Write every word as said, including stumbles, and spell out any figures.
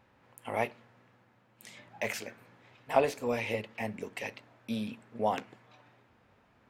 All right, excellent. Now let's go ahead and look at E one.